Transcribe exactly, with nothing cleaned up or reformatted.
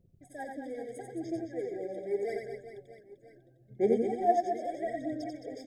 Belediye başkanı